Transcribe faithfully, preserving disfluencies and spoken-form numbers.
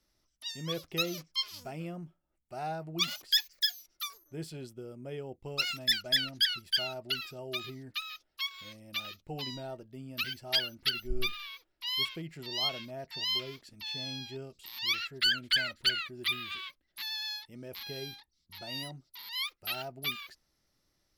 M F K, Bam, five weeks. This is the male pup named Bam. He's five weeks old here. And I pulled him out of the den. He's hollering pretty good. This features a lot of natural breaks and change-ups. It'll trigger any kind of predator that hears it. M F K, Bam, five weeks.